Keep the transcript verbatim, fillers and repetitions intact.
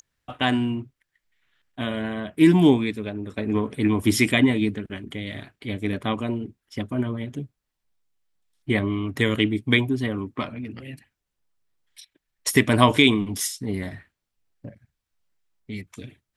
akan eh, ilmu gitu kan, untuk ilmu ilmu fisikanya gitu kan, kayak yang kita tahu kan, siapa namanya tuh yang teori Big Bang tuh saya lupa gitu ya. Stephen Hawking, iya itu.